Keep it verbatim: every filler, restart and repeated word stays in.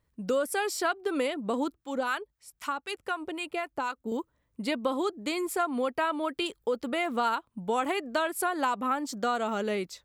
दोसर शब्दमे बहुत पुरान, स्थापित कम्पनीकेँ ताकू जे बहुत दिनसँ मोटा मोटी ओतबे वा बढ़ैत दरसँ लाभांश दऽ रहल अछि।